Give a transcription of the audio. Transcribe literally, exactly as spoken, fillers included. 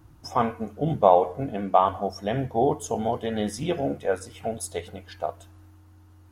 Fanden Umbauten im Bahnhof Lemgo zur Modernisierung der Sicherungstechnik statt.